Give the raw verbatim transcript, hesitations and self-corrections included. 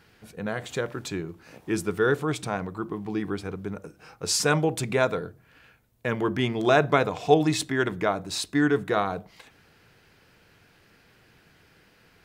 In Acts chapter two is the very first time a group of believers had been assembled together and were being led by the Holy Spirit of God, the Spirit of God.